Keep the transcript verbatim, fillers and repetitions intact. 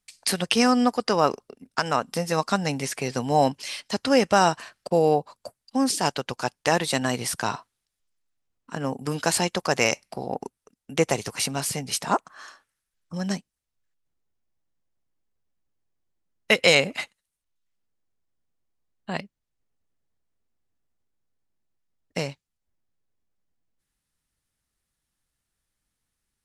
その軽音のことは、あの、全然わかんないんですけれども、例えば、こう、コンサートとかってあるじゃないですか。あの、文化祭とかで、こう、出たりとかしませんでした？あんまない。え、ええ。はい。ええ。